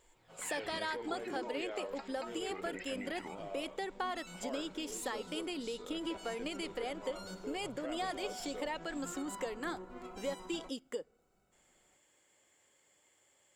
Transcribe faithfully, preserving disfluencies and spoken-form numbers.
सकारात्मक खबरें ते उपलब्धियें पर केंद्रत बेहतर भारत जनेही किश साइटें दे लेखें गी पढ़ने दे परैंत्त में दुनिया दे शिखरै पर मसूस करना। व्यक्ति इक